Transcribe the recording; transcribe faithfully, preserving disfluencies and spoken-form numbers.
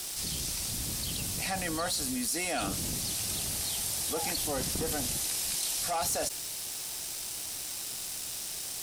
Henry Mercer's museum, looking for a different process.